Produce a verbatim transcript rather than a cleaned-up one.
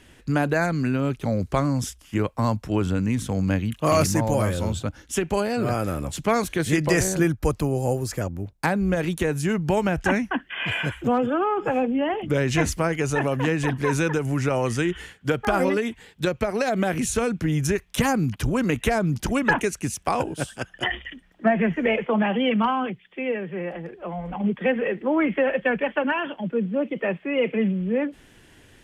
Madame, là, qu'on pense qui a empoisonné son mari. Ah, c'est pas elle. Son... C'est pas elle? Ah, non, non. Tu penses que c'est J'ai pas décelé elle? Le poteau rose, Carbeau. Anne-Marie Cadieux, bon matin. Bonjour, ça va bien? Ben, j'espère que ça va bien. J'ai le plaisir de vous jaser, de parler, oui. de parler à Marisol, puis lui dire « Calme-toi, mais calme-toi, mais qu'est-ce qui se passe? » Ben, je sais, ben, son mari est mort. Écoutez, euh, on, on est très... Oui, c'est, c'est un personnage, on peut dire, qui est assez imprévisible.